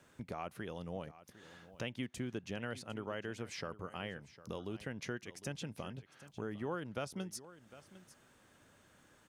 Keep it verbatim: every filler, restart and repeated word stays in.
Godfrey, Illinois. Thank you to the generous underwriters of Sharper Iron, the Lutheran Church Extension Fund, where your investments